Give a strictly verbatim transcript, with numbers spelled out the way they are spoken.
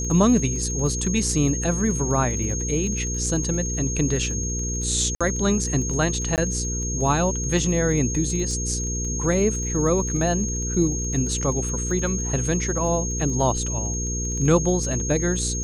Among these was to be seen every variety of age, sentiment, and condition, striplings and blanched heads, wild, visionary enthusiasts, grave, heroic men who, in the struggle for freedom, had ventured all and lost all, nobles and beggars,